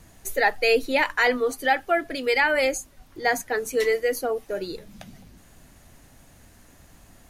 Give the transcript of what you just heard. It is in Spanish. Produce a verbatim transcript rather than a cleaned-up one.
Estrategia al mostrar por primera vez las canciones de su autoría.